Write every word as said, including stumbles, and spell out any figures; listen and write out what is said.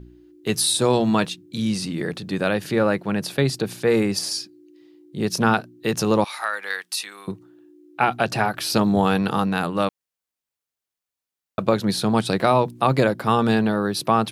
it's so much easier to do that. I feel like when it's face-to-face, it's not, it's a little harder to a- attack someone on that level. It bugs me so much. Like I'll, I'll get a comment or a response